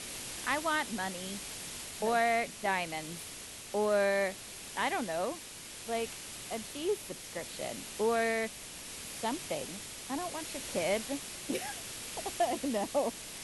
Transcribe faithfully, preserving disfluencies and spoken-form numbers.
I want money or diamonds or, I don't know, like a cheese subscription or something. I don't want your kid. No.